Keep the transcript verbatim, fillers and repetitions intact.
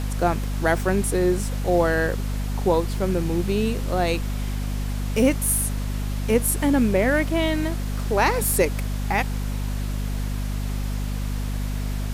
Gump references or quotes from the movie. Like, it's it's an American classic.